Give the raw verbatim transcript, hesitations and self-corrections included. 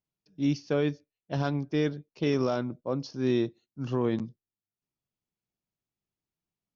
ieithoedd ehangdir Ceulan Bontddu yn Nhrwyn.